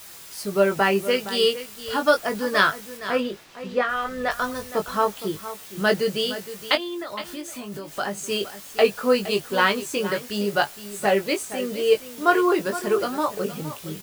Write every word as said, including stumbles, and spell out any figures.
ꯁꯨꯄꯔꯚꯥꯏꯖꯔꯒꯤ ꯊꯕꯛ ꯑꯗꯨꯅ ꯑꯩ ꯌꯥꯝꯅ ꯑꯉꯛꯄ ꯐꯥꯎꯈꯤ ꯃꯗꯨꯗꯤ ꯑꯩꯅ ꯑꯣꯐꯤꯁ ꯁꯦꯡꯗꯣꯛꯄ ꯑꯁꯤ ꯑꯩꯈꯣꯏꯒꯤ ꯀ꯭ꯂꯥꯏꯟꯠꯁꯤꯡꯗ ꯄꯤꯕ ꯁꯔꯚꯤꯁꯁꯤꯡꯒꯤ ꯃꯔꯨꯑꯣꯏꯕ ꯁꯔꯨꯛ ꯑꯃ ꯑꯣꯏꯍꯟꯈꯤ꯫